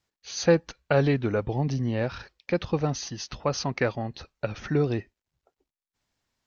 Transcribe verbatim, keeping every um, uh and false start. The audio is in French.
sept allée de la Brandinière, quatre-vingt-six, trois cent quarante à Fleuret